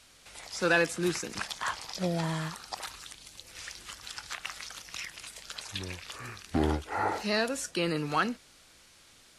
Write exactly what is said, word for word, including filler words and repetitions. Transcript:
so that it's loosened. Tear the skin in one.